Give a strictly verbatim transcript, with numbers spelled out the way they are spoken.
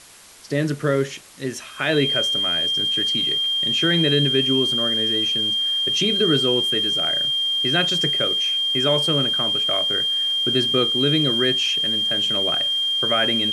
Stan's approach is highly customized and strategic, ensuring that individuals and organizations achieve the results they desire. He's not just a coach, he's also an accomplished author, with his book Living a Rich and Intentional Life, providing